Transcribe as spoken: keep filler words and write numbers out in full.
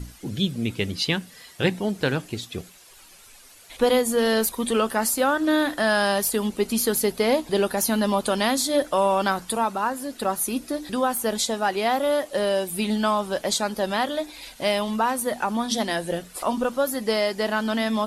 ou guides mécaniciens répondent à leurs questions. Perez Scooter Location, euh, c'est une petite société de location de motoneige. On a trois bases, trois sites, deux à Serre-Chevalière, euh, Villeneuve et Chantemerle, et une base à Montgenèvre. On propose des de randonnées